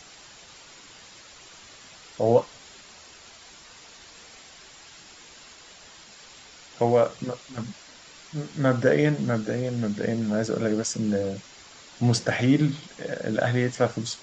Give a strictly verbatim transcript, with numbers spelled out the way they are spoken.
هو هو م- م- مبدئيا مبدئيا مبدئيا انا عايز اقول لك بس ان مستحيل الاهلي يدفع فلوس